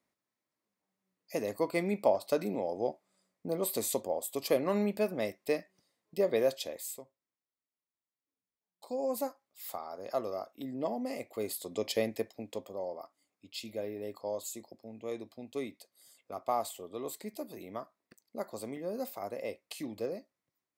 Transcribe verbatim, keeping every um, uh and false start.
ed ecco che mi porta di nuovo nello stesso posto, cioè non mi permette di avere accesso. Cosa fare? Allora, il nome è questo, docente punto prova, i c galilei corsico punto edu punto it, la password l'ho scritta prima, la cosa migliore da fare è chiudere